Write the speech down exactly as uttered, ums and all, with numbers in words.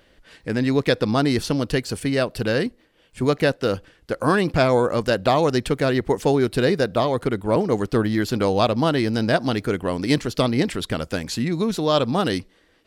And then you look at the money, if someone takes a fee out today, if you look at the, the earning power of that dollar they took out of your portfolio today, that dollar could have grown over thirty years into a lot of money, and then that money could have grown, the interest on the interest kind of thing. So you lose a lot of money